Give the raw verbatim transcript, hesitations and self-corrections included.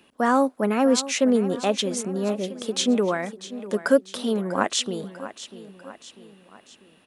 Well, when I was trimming the edges near the kitchen door, the cook came and watched me.